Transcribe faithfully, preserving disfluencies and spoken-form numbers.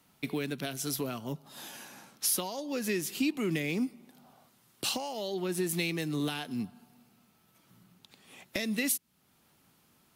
way in the past as well. Saul was his Hebrew name. Paul was his name in Latin. And this